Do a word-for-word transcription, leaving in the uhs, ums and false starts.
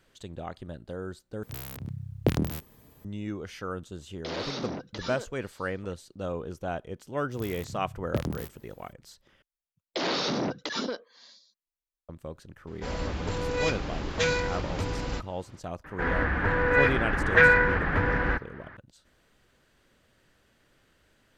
interesting document. There's there new assurances here. I think the, the best way to frame this, though, is that it's largely a software upgrade for the Alliance. Some folks in Korea are disappointed by it. Have also seen calls in South Korea for the United States to nuclear weapons.